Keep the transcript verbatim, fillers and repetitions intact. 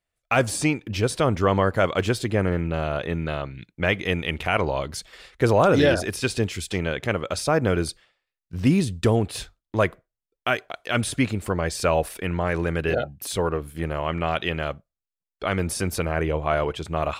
I've seen just on Drum Archive, just again in uh, in um mag in, in catalogs, because a lot of yeah. these, it's just interesting. Uh, kind of a side note is these don't like. I I'm speaking for myself in my limited yeah. sort of, you know, I'm not in a. I'm in Cincinnati, Ohio, which is not a